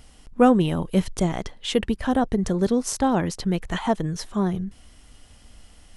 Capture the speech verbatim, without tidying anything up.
Romeo, if dead, should be cut up into little stars to make the heavens fine.